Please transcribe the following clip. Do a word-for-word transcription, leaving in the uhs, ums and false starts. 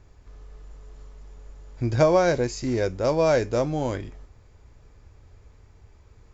давай россия давай домой